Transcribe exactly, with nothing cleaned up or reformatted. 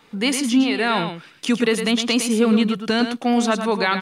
desse dinheirão que o presidente tem se reunido tanto com os advogados